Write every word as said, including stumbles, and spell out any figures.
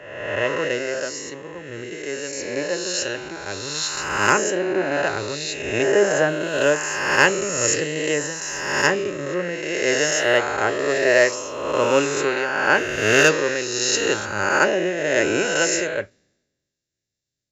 agonists, methylxanthine drugs, anti-muscarinic agents, anti-inflammatory agents like artemether, cobalt sodium, and metoclopramide.